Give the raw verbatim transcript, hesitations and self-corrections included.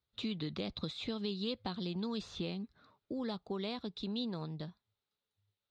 d'être surveillé par les Noétiens ou la colère qui m'inonde.